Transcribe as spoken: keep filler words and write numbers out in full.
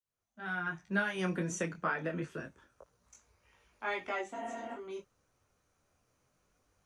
Uh, now I am going to say goodbye. Let me flip. All right, guys, that's it for me.